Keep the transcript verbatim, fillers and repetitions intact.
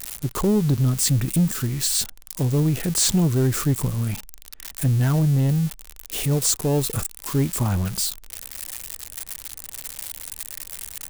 The cold did not seem to increase, although we had snow very frequently, and now and then hail squalls of great violence.